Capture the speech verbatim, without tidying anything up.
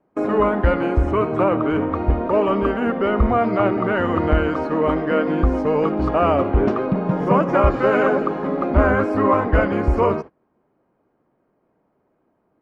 Suanganiso tabe, kolo nilibe mwana neo na Yesu anganiso tabe, so tabe na Yesu anganiso